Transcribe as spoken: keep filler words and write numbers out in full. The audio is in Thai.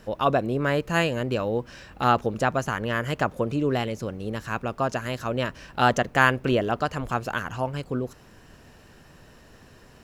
เอาแบบนี้ไหมถ้าอย่างนั้นเดี๋ยวผมจะประสานงานให้กับคนที่ดูแลในส่วนนี้นะครับแล้วก็จะให้เขาเนี่ยจัดการเปลี่ยนแล้วก็ทำความสะอาดห้องให้คุณลูก